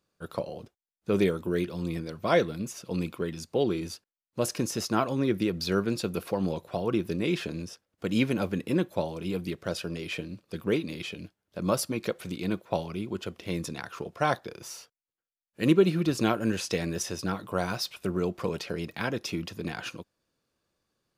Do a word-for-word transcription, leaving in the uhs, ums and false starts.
are called, though they are great only in their violence, only great as bullies, must consist not only of the observance of the formal equality of the nations, but even of an inequality of the oppressor nation, the great nation, that must make up for the inequality which obtains in actual practice. Anybody who does not understand this has not grasped the real proletarian attitude to the national